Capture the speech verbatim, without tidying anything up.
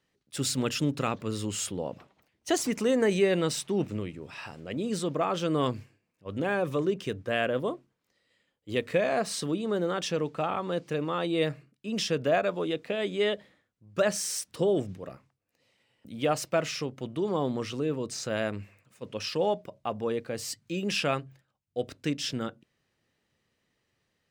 цю смачну трапезу слова. Ця світлина є наступною. На ній зображено одне велике дерево, яке своїми неначе руками тримає інше дерево, яке є без стовбура. Я спершу подумав, можливо, це фотошоп або якась інша оптична